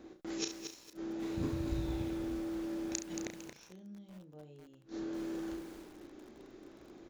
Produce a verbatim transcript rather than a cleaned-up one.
мышиные бои